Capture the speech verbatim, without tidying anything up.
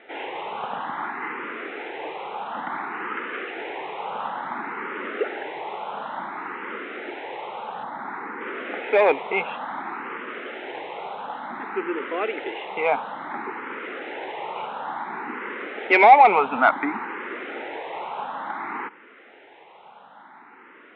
Selling fish. Just a little biting fish. Yeah. Yeah, my one wasn't that big.